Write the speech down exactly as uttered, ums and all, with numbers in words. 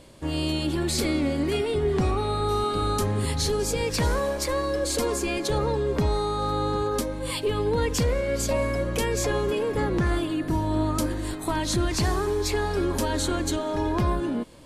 有诗临摹，书写长城，书写中国，用我指尖感受你的脉搏。话说长城，话说中国。